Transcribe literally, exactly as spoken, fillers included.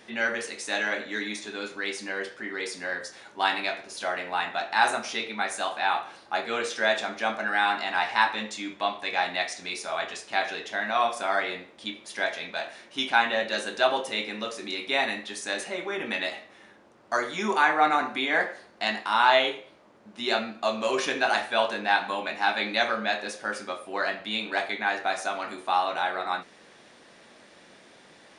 nervous, et cetera, you're used to those race nerves, pre-race nerves lining up at the starting line. But as I'm shaking myself out, I go to stretch, I'm jumping around, and I happen to bump the guy next to me, so I just casually turn, oh, sorry, and keep stretching. But he kind of does a double take and looks at me again and just says, hey, wait a minute, are you I Run on Beer? And I, the um, emotion that I felt in that moment, having never met this person before and being recognized by someone who followed I Run on